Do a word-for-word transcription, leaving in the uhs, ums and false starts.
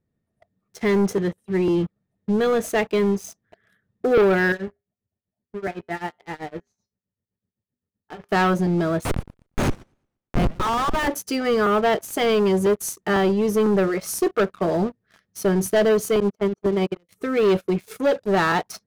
ten to the three milliseconds, or write that as a thousand milliseconds. And all that's doing, all that's saying is it's uh, using the reciprocal. So instead of saying ten to the negative three, if we flip that